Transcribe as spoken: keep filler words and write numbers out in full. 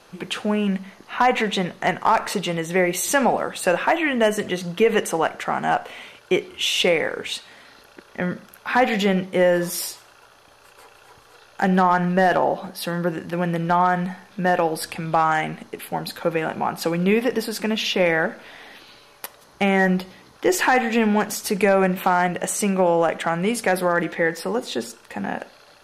between hydrogen and oxygen is very similar. So the hydrogen doesn't just give its electron up, it shares. And hydrogen is a non-metal. So remember that when the non-metals combine, it forms covalent bonds. So we knew that this was going to share. And this hydrogen wants to go and find a single electron. These guys were already paired, so let's just kind of